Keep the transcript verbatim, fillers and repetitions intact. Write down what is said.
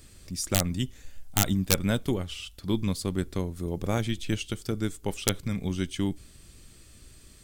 Islandii, a internetu aż trudno sobie to wyobrazić jeszcze wtedy w powszechnym użyciu.